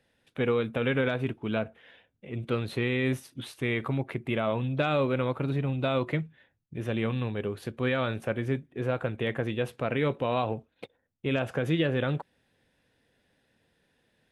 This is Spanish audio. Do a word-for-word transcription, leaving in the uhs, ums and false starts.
pero el tablero era circular. Entonces, usted como que tiraba un dado, bueno, no me acuerdo si era un dado o qué, le salía un número. Usted podía avanzar ese, esa cantidad de casillas para arriba o para abajo. Y las casillas eran